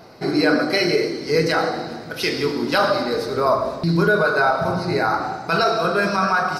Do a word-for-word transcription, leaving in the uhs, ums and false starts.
လူတွေကမကဲ့ရဲ့ရဲကြအဖြစ်မျိုးကိုရောက်နေတယ်ဆိုတော့ဒီဘုရားဘာသာဘုန်းကြီးတွေကဘလောက်လွယ်လွယ်မှားမှားတည်